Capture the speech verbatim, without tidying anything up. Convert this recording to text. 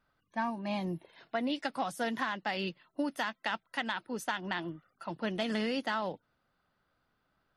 เจ้าแม่นวันนี้ก็ขอเชิญทานไปฮู้จักกับคณะผู้สร้างหนังของเพิ่นได้เลยเจ้า